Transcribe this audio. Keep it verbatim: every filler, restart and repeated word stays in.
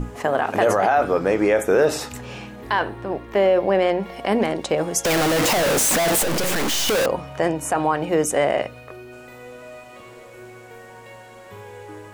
fill it out. I That's never right. have, but maybe after this. Um, the, the women and men too who stand on their toes, that's a different shoe than someone who's a